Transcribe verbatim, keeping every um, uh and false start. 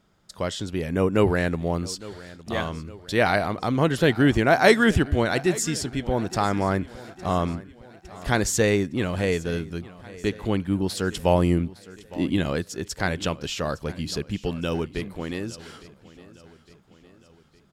questions, but yeah, no, no random ones. No, no random ones. Um, yeah. So yeah, I, I'm, I'm one hundred percent agree with you, and I, I agree with your point. I did see some people on the timeline, um, kind of say, you know, hey, the the Bitcoin Google search volume, you know, it's it's kind of jumped the shark, like you said. People know what Bitcoin is.